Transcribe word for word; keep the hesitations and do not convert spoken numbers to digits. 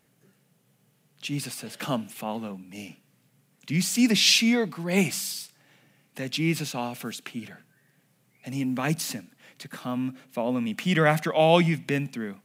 Jesus says, come, follow me. Do you see the sheer grace that Jesus offers Peter? And he invites him to come follow me. Peter, after all you've been through,